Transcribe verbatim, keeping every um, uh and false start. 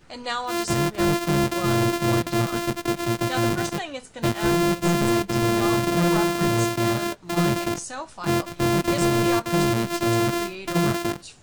And now I'm just going to be able to click run one time. Now the first thing it's going to ask me, since I did not put a reference in my Excel file, it gives me the opportunity to create a reference